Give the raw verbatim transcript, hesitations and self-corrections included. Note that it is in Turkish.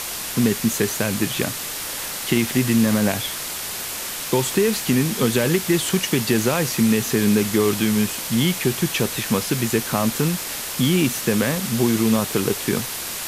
metni seslendireceğim. Keyifli dinlemeler. Dostoyevski'nin özellikle Suç ve Ceza isimli eserinde gördüğümüz iyi kötü çatışması bize Kant'ın iyi isteme buyruğunu hatırlatıyor.